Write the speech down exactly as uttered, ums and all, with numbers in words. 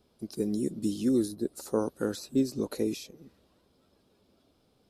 It can be used for precise location.